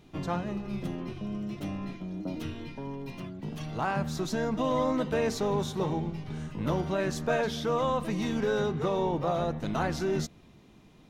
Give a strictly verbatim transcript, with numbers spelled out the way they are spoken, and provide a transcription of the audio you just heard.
Time. Life's so simple and the pace so slow. No place special for you to go, but the nicest